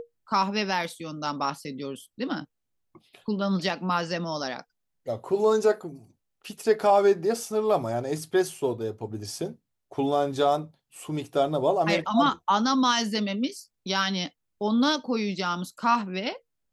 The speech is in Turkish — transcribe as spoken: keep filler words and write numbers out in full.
kahve versiyonundan bahsediyoruz değil mi? Kullanılacak malzeme olarak. Ya kullanacak filtre kahve diye sınırlama. Yani espresso da yapabilirsin. Kullanacağın su miktarına bağlı. Hayır, Amerikan... ama ana malzememiz, yani ona koyacağımız kahve